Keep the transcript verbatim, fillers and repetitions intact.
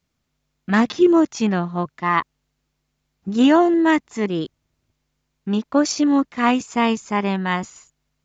巻餅のほか、祇園祭り、みこしも開催されます。